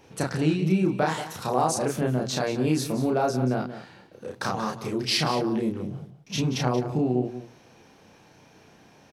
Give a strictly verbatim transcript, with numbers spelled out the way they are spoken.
تقليدي وبحت، خلاص عرفنا انها تشاينيز فمو لازم انها كاراتيه وتشاولين وجين شاو هو